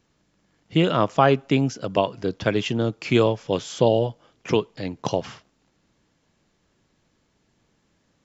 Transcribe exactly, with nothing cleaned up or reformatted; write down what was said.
Here are five things about the traditional cure for sore throat and cough.